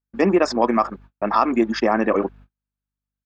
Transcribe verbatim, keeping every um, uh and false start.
Wenn wir das morgen machen, dann haben wir die Sterne der Euro.